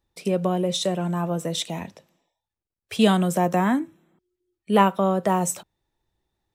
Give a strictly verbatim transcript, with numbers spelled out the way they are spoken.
توی بالشته را نوازش کرد. پیانو زدن؟ لقا دست